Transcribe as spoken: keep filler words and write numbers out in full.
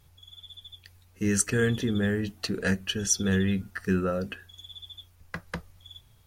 He is currently married to actress Mary Gillard.